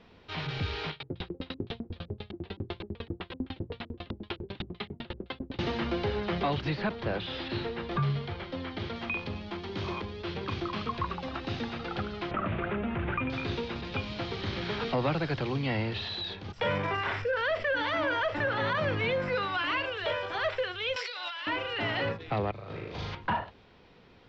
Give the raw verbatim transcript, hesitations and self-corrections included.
Els dissabtes el bar de Catalunya és... a la ràdio.